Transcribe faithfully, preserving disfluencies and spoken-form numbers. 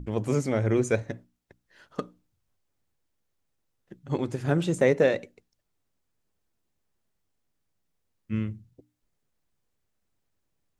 البطاطس مهروسة. وما تفهمش ساعتها. مم.